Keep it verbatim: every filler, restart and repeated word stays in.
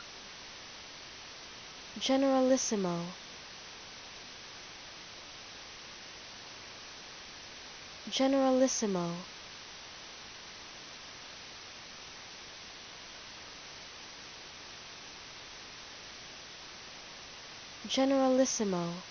Generalissimo, generalissimo, generalissimo.